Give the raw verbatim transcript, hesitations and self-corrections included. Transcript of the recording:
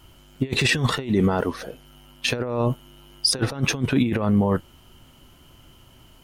یکیشون خیلی معروفه. چرا؟ صرفاً چون تو ایران مرد